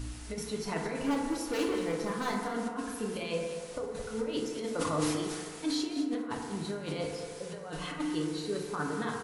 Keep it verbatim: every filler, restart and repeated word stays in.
Mister Tebrick had persuaded her to hunt on Boxing Day, but with great difficulty, and she had not enjoyed it, though of hacking she was fond enough.